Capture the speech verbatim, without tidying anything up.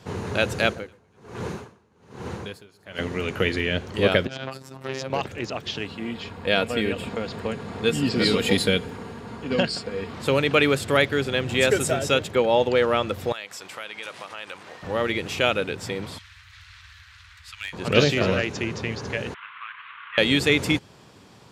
That's epic. This is kind of really crazy, yeah. yeah. Look at this. This map is actually huge. Yeah, it's huge. First point. This is huge. What she said. You don't say. So anybody with strikers and M G Ss and such, go all the way around the flanks and try to get up behind them. We're already getting shot at, it seems. Somebody just, just use AT teams to get it. Yeah, use AT.